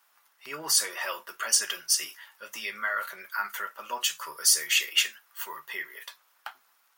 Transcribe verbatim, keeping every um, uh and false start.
He also held the presidency of the American Anthropological Association for a period.